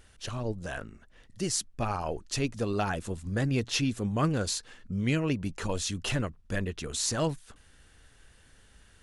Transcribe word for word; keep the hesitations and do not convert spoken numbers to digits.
Shall then this bow take the life of many a chief among us, merely because you cannot bend it yourself?